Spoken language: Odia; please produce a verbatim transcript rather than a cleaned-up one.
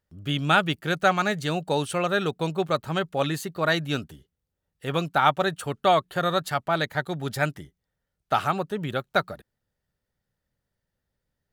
ବୀମା ବିକ୍ରେତାମାନେ ଯେଉଁ କୌଶଳରେ ଲୋକଙ୍କୁ ପ୍ରଥମେ ପଲିସି କରାଇଦିଅନ୍ତି ଏବଂ ତା'ପରେ ଛୋଟ ଅକ୍ଷରର ଛାପା ଲେଖାକୁ ବୁଝାନ୍ତି, ତାହା ମୋତେ ବିରକ୍ତ କରେ।